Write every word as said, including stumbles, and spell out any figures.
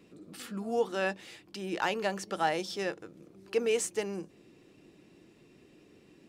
Flure, die Eingangsbereiche gemäß den